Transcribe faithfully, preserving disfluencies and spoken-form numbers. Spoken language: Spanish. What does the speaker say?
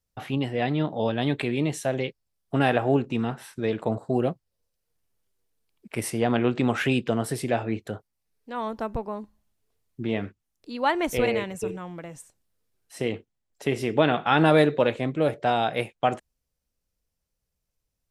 a fines de año o el año que viene sale una de las últimas del Conjuro, que se llama El último rito, no sé si la has visto. No, tampoco. Bien. Igual me suenan Eh, esos eh, nombres. sí, sí, sí. Bueno, Annabelle, por ejemplo, está, es parte